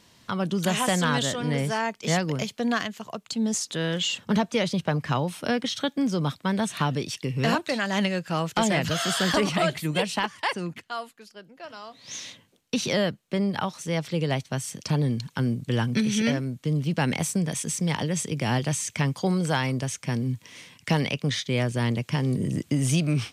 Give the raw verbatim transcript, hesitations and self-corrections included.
Aber du sagst der Nadel. Hast du mir schon nicht gesagt. Ich, ja, gut. ich bin da einfach optimistisch. Und habt ihr euch nicht beim Kauf äh, gestritten? So macht man das, habe ich gehört. Ich hab den alleine gekauft. Oh ja, das ist natürlich ein kluger Schachzug. Kauf gestritten, genau. Ich äh, bin auch sehr pflegeleicht, was Tannen anbelangt. Mhm. Ich ähm, bin wie beim Essen, das ist mir alles egal. Das kann krumm sein, das kann, kann Eckensteher sein, der kann sieben